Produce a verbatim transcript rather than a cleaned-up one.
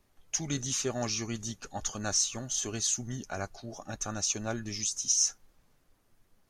Tous les différends juridiques entre nations seraient soumis à la Cour internationale de justice.